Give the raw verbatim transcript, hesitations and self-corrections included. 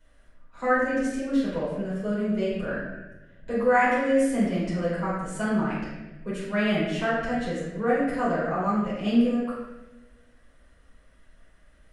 hardly distinguishable from the floating vapor, but gradually ascending till it caught the sunlight, which ran in sharp touches of ruddy color along the angular